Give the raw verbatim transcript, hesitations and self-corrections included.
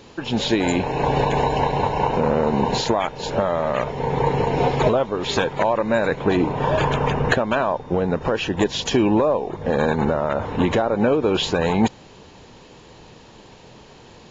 emergency um, slots uh, levers that automatically come out when the pressure gets too low, and uh, you got to know those things.